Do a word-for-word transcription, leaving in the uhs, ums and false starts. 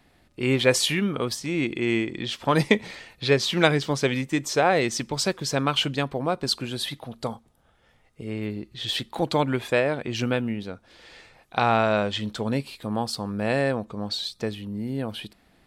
Et j'assume aussi, et je prends les... j'assume la responsabilité de ça, et c'est pour ça que ça marche bien pour moi, parce que je suis content. Et je suis content de le faire, et je m'amuse. Euh, j'ai une tournée qui commence en mai, on commence aux États-Unis, ensuite